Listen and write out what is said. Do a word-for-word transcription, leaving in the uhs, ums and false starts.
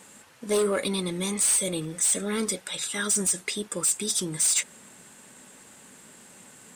They were in an immense setting, surrounded by thousands of people speaking a strange